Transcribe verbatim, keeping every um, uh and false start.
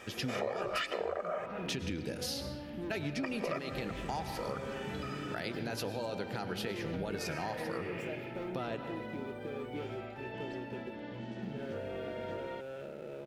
to want to do this. Now, you do need to make an offer, right? And that's a whole other conversation. What is an offer? But